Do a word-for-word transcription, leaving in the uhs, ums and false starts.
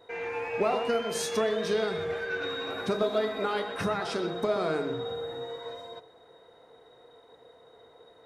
Welcome, stranger, to the late night crash and burn.